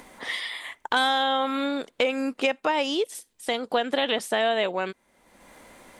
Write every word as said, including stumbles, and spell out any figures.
Am, ¿en qué país se encuentra el estadio de Wembley?